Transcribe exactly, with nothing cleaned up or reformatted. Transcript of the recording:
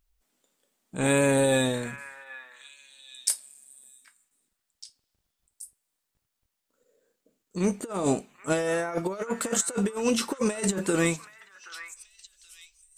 É, Então, é, agora eu quero saber um de comédia também.